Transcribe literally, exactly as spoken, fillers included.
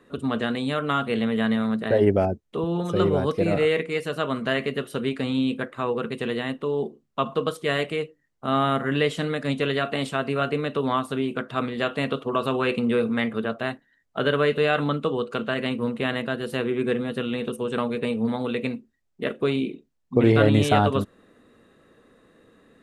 कुछ मजा नहीं है और ना अकेले में जाने में मजा है। सही बात। तो मतलब सही बात बहुत कह ही रहा रेयर केस ऐसा बनता है कि जब सभी कहीं इकट्ठा होकर के चले जाएं। तो अब तो बस क्या है कि रिलेशन में कहीं चले जाते हैं, शादी वादी में, तो वहां सभी इकट्ठा मिल जाते हैं, तो थोड़ा सा वो एक इंजॉयमेंट हो जाता है। अदरवाइज तो यार मन तो बहुत करता है कहीं घूम के आने का। जैसे अभी भी गर्मियां चल रही हैं तो सोच रहा हूँ कि कहीं घूमाऊं, लेकिन यार कोई कोई मिलता है नहीं नहीं है, या तो साथ में। बस